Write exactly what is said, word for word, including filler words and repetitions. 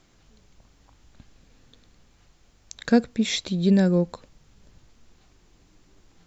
как пишет единорог